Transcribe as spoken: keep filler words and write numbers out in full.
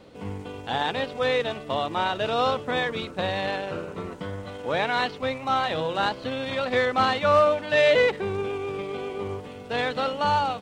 and it's waiting for my little prairie pet. When I swing my old lasso, you'll hear my yodeling. There's a love